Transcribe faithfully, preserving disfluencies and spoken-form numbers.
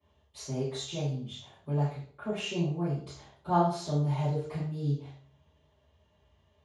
as they exchanged were like a crushing weight cast on the head of Camille.